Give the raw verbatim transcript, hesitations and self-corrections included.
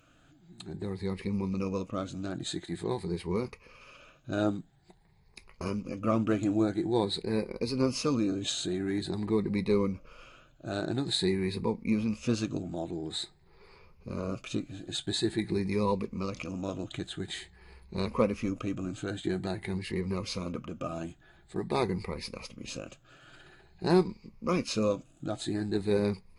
Dorothy Hodgkin won the Nobel Prize in nineteen sixty-four for this work. Um, and a groundbreaking work it was. Uh, as an ancillary series, I'm going to be doing uh, another series about using physical models, uh, particularly, specifically the orbit molecular model kits, which uh, quite a few people in first year biochemistry have now signed up to buy for a bargain price, it has to be said. Um, right, so that's the end of uh,